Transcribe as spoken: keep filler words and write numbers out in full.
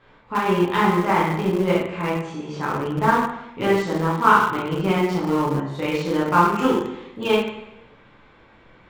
欢迎按赞、订阅、开启小铃铛。愿神的话每一天成为我们随时的帮助。也